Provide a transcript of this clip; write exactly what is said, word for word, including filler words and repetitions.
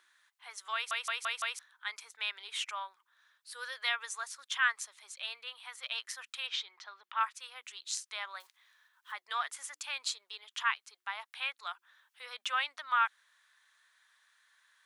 his voice, voice, voice, voice, and his memory strong, so that there was little chance of his ending his exhortation till the party had reached Stirling, had not his attention been attracted by a pedlar who had joined the march.